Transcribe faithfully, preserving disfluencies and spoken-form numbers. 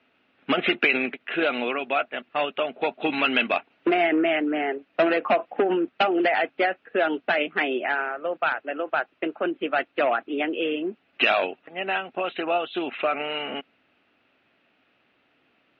มันสิเป็นเครื่องโรบอทเฮาต้องควบคุมมันแม่นบ่แม่นๆๆต้องได้ควบคุมต้องได้อาจารย์เครื่องใส่ให้อ่าโรบอทและโรบอทเป็นคนที่ว่าจอดอีหยังเองเจ้าแม่นางพอสิเว้าสู่ฟัง